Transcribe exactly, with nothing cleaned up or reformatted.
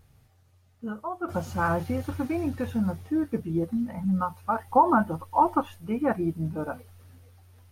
De otterpassaazje is in ferbinding tusken natuergebieten en moat foarkomme dat otters deariden wurde.